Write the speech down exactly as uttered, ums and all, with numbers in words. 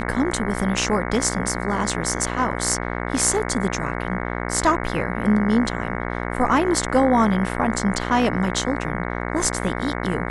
come to within a short distance of Lazarus's house, he said to the dragon, "Stop here in the meantime, for I must go on in front and tie up my children, lest they eat you